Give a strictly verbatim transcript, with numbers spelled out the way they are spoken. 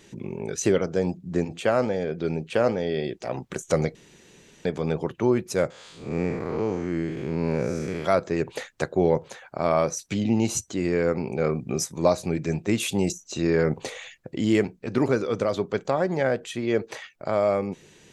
сєвєродонеччани, донеччани, там представники, вони гуртуються, грати таку а, спільність, власну ідентичність. І друге одразу питання, чи а,